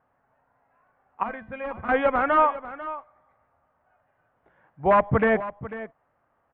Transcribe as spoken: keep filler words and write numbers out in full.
और इसलिए भाइयों बहनों वो अपने अपने